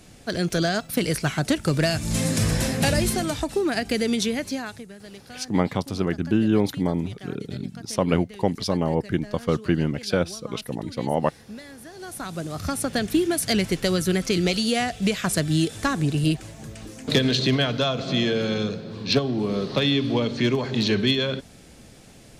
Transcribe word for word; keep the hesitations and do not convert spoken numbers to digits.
والانطلاق في الإصلاحات الكبرى. رئيس الحكومة أكد من جهتها عقب هذا اللقاء. Ska man kasta sig iväg till bion? Ska man eh, samla ihop kompisarna och pynta för Premium Access? Eller ska man liksom avvakta? ما زال صعبا وخاصة في مسألة التوازنات المالية بحسب تعبيره. كان اجتماع دار في جو طيب وفي روح إيجابية.